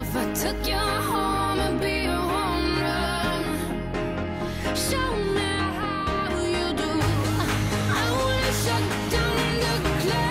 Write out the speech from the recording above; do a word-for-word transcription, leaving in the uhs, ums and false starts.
If I took you home and be a home run, show me how you do. I wanna shut down the